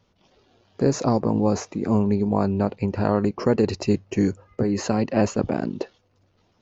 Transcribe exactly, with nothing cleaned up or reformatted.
This album was the only one not entirely credited to Bayside as a band.